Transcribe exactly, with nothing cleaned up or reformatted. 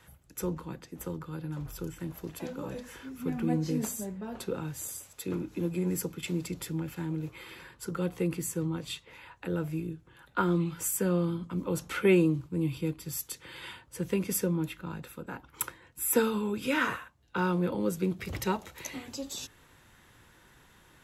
it's all God. It's all God, and I'm so thankful to God for doing this to us, to, you know, giving this opportunity to my family. So God, thank you so much. I love you. Um, so um, I was praying when you're here, just, so thank you so much, God, for that. So yeah, um, we're almost being picked up.